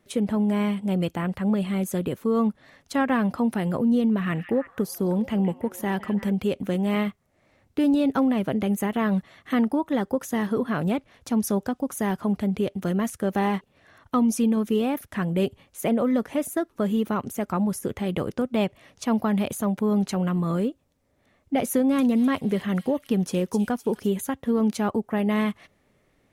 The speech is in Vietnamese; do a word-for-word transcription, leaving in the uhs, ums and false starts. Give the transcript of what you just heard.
Truyền thông Nga ngày mười tám tháng mười hai giờ địa phương cho rằng không phải ngẫu nhiên mà Hàn Quốc tụt xuống thành một quốc gia không thân thiện với Nga. Tuy nhiên, ông này vẫn đánh giá rằng Hàn Quốc là quốc gia hữu hảo nhất trong số các quốc gia không thân thiện với Moscow. Ông Zinoviev khẳng định sẽ nỗ lực hết sức với hy vọng sẽ có một sự thay đổi tốt đẹp trong quan hệ song phương trong năm mới. Đại sứ Nga nhấn mạnh việc Hàn Quốc kiềm chế cung cấp vũ khí sát thương cho Ukraine